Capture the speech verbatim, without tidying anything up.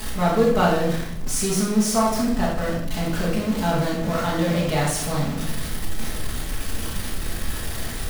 Rub with butter, season with salt and pepper, and cook in the oven or under a gas flame.